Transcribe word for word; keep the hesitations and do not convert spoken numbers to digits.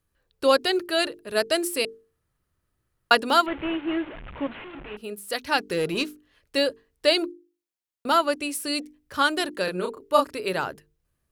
طوطن کٔر رتن سیٚن پدماؤتی ہنٛز خوٗبصوٗرتی ہٕنٛز سٮ۪ٹھاہ تعریف تہٕ تٔمۍ پدماؤتی سۭتۍ خانٛدر کرنُک پۄختہٕ اِرادٕ۔